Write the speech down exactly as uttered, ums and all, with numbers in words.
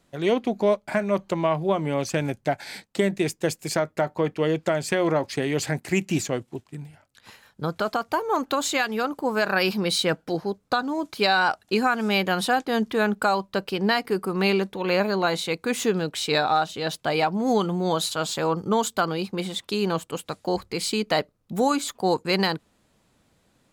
Eli joutuuko hän ottamaan huomioon sen, että kenties tästä saattaa koitua jotain seurauksia, jos hän kritisoi Putinia? No tota, tämä on tosiaan jonkun verran ihmisiä puhuttanut ja ihan meidän säätiön kauttakin näkyy, kun meille tuli erilaisia kysymyksiä asiasta ja muun muassa se on nostanut ihmisissä kiinnostusta kohti siitä, voisiko Venäjän